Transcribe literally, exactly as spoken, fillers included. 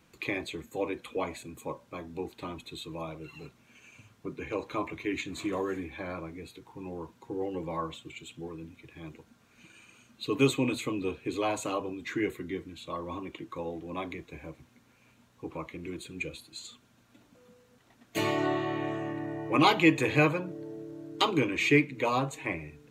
cancer, fought it twice and fought back both times to survive it. But with the health complications he already had, I guess the coronavirus was just more than he could handle. So this one is from the, his last album, The Tree of Forgiveness, ironically called When I Get to Heaven. Hope I can do it some justice. When I get to heaven, I'm gonna shake God's hand.